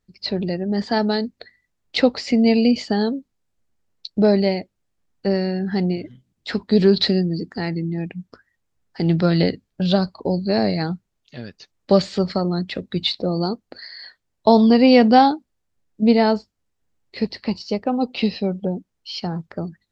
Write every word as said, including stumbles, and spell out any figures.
türleri. Mesela ben çok sinirliysem böyle e, Hı hani hı. çok gürültülü müzikler dinliyorum. Hani böyle rock oluyor ya, Evet. bası falan çok güçlü olan. Onları ya da biraz kötü kaçacak ama küfürlü şarkı.